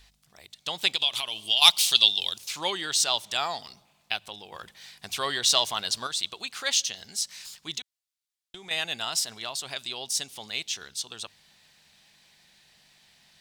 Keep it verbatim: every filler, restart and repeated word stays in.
right? Don't think about how to walk for the Lord. Throw yourself down at the Lord and throw yourself on his mercy. But we Christians, we do have a new man in us, and we also have the old sinful nature. And so there's a